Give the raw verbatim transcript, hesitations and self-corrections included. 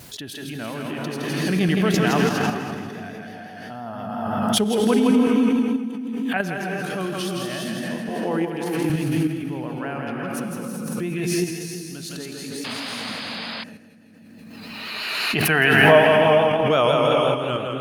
just, you know, it just, and again, your personality. Uh, so what, what do you, as a coach then, or even just leading people around you, what's the biggest mistake you see? If there is one. Well, well, well, no.